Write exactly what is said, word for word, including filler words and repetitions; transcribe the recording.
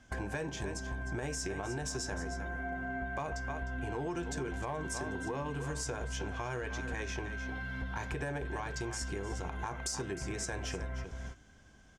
Conventions may seem unnecessary, but in order to advance in the world of research and higher education, academic writing skills are absolutely essential.